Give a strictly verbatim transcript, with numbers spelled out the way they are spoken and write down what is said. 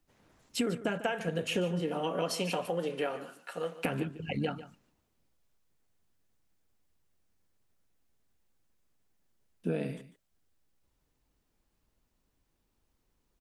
就是单单纯的吃东西，然后然后欣赏风景这样的，可能感觉不太一样。对。